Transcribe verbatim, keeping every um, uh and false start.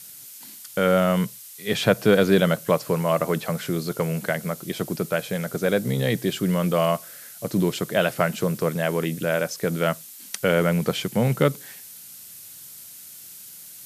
És hát ez egy remek platform arra, hogy hangsúlyozzak a munkánknak és a kutatásainak az eredményeit, és úgymond a, a tudósok elefántcsontornyával így leereszkedve megmutassuk magunkat.